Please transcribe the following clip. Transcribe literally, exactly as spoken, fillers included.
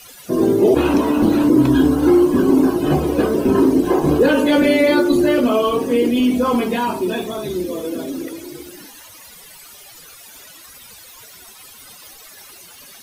Jag ska be att du stämma upp i vis om en gaffel. Nej, fan ingen går det där.